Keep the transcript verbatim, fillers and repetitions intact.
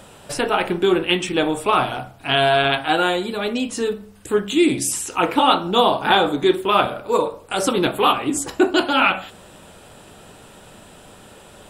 I said that I can build an entry-level flyer, uh, and I, you know, I need to produce. I can't not have a good flyer. Well, uh, something that flies.